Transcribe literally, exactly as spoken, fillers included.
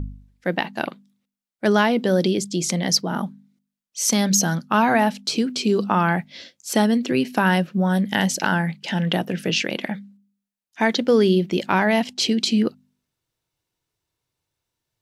For Beko. Reliability is decent as well. Samsung R F two two R seven three five one S R counter depth refrigerator. Hard to believe the R F two two